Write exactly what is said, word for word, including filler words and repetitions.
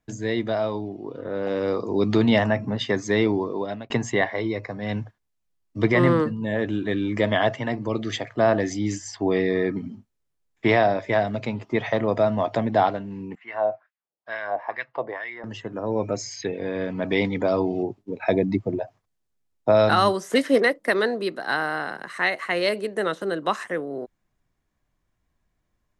ازاي بقى و... آه، والدنيا هناك ماشية ازاي و... وأماكن سياحية كمان، بجانب امم. إن ال- الجامعات هناك برضو شكلها لذيذ، وفيها فيها أماكن كتير حلوة بقى، معتمدة على إن فيها آه، حاجات طبيعية، مش اللي هو بس آه، مباني بقى و- والحاجات دي كلها. ف اه، والصيف هناك كمان بيبقى حي... حياة جدا عشان البحر